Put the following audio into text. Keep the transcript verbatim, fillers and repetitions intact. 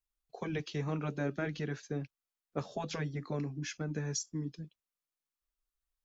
کل کیهان را در بر گرفته و خود را یگان و هوشمند هستی می‌دانی.